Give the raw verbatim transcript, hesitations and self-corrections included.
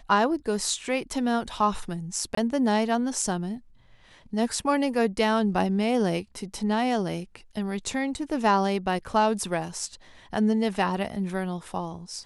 I would go straight to Mount Hoffman, spend the night on the summit, next morning go down by May Lake to Tenaya Lake, and return to the valley by Cloud's Rest and the Nevada and Vernal Falls.